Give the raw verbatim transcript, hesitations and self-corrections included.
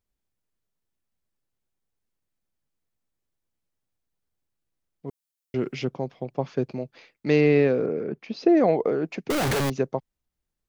Je, je comprends parfaitement. Mais euh, tu sais, on- euh, tu peux organiser parfois.